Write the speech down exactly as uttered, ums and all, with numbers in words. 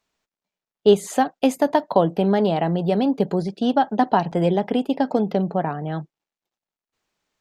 Essa è stata accolta in maniera mediamente positiva da parte della critica contemporanea.